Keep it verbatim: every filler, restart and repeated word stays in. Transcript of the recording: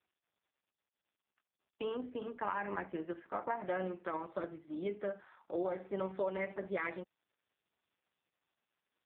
Sim, sim, claro, Matheus. Eu fico aguardando, então, a sua visita, ou se não for nessa viagem